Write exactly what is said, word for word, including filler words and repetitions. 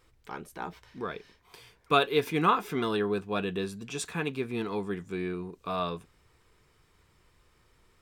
fun stuff. Right. But if you're not familiar with what it is, just kind of give you an overview of